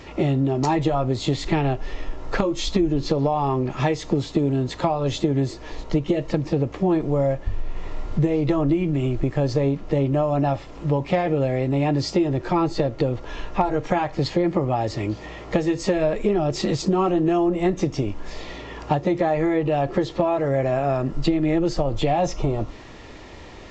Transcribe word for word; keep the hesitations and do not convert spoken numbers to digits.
And uh, my job is just kind of coach students along, high school students, college students, to get them to the point where they don't need me because they, they know enough vocabulary and they understand the concept of how to practice for improvising, because it's a, you know, it's, it's not a known entity. I think I heard uh, Chris Potter at a um, Jamie Ebersol jazz camp